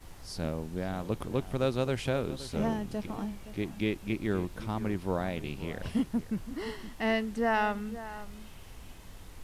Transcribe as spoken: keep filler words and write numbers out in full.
So yeah, look look for those other shows. So yeah, definitely. Get get get your comedy variety here. And um,